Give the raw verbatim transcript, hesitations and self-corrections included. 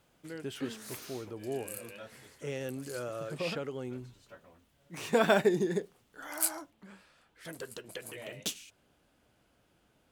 This was before the war. And uh, shuttling...